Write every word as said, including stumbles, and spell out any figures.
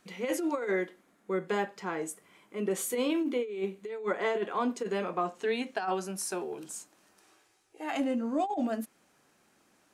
His word were baptized, and the same day there were added unto them about three thousand souls. Yeah, and in Romans,